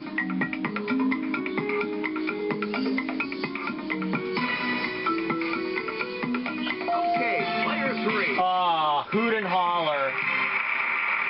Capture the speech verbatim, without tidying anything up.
Okay, player three. Ah, hoot and holler.